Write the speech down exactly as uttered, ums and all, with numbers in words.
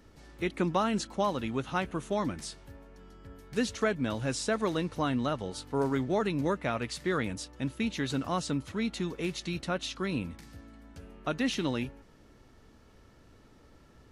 It combines quality with high performance. This treadmill has several incline levels for a rewarding workout experience and features an awesome three point two H D touchscreen. Additionally,